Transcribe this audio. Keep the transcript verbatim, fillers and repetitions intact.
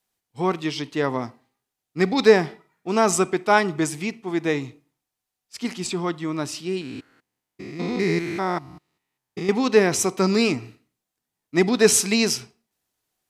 гордість життєва. Не буде у нас запитань без відповідей, скільки сьогодні у нас є. Не буде сатани, не буде сліз,